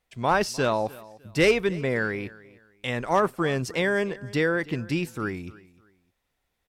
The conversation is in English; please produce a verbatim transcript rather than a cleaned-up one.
myself, Dave and Mary, and our friends Aaron, Derek, and D three,